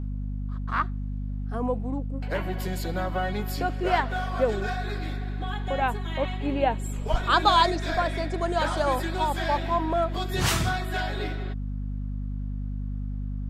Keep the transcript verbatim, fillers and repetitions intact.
Ah, amo buruku. Everything's in a vanity. So clear. Kódà ó clear. Aba wa mi si ko se tí mo ní o ṣe o. Ko ko mo.